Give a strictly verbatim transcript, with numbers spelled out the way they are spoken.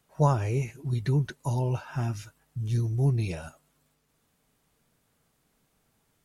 Why we don't all have pneumonia.